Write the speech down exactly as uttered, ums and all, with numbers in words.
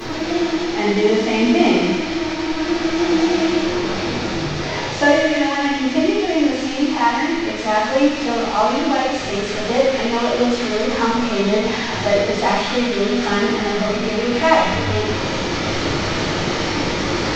And do the same thing. So you're going to continue doing the same pattern exactly till all your legs stay with it. I know it looks really complicated, but it's actually really fun, and I hope you give it a try.